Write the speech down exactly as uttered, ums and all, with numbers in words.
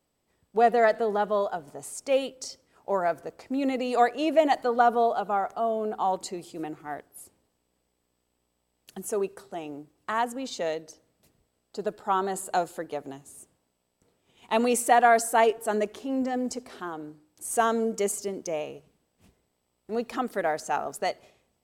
whether at the level of the state or of the community, or even at the level of our own all too human hearts. And so we cling, as we should, to the promise of forgiveness. And we set our sights on the kingdom to come, some distant day. And we comfort ourselves that